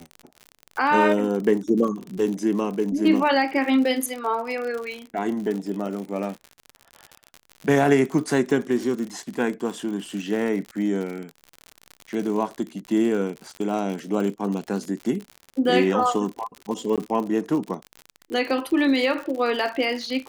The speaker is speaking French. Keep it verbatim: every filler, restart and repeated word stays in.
Ah, euh, Benzema, Benzema, Benzema. Oui, voilà, Karim Benzema, oui, oui, oui. Karim Benzema, donc voilà. Ben allez, écoute, ça a été un plaisir de discuter avec toi sur le sujet et puis euh, je vais devoir te quitter euh, parce que là, je dois aller prendre ma tasse de thé. Et on se D'accord. reprend, on se reprend bientôt, quoi. D'accord, tout le meilleur pour euh, la P S G